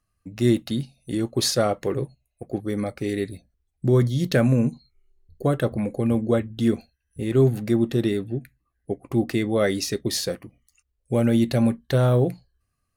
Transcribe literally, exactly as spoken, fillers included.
geeti ey'oku Saapolo okuva e Makerere. Bw'ogiyitamu kwata ku mukono gwa ddyo era ovuge butereevu okutuuka e Bwayiise ku ssatu. Wano yita mu ttaawo